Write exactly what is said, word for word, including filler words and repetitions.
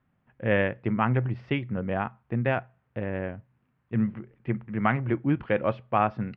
Øh, det mangler at blive set noget mere. Den der, øh, det, det mangler at blive udbredt også bare sådan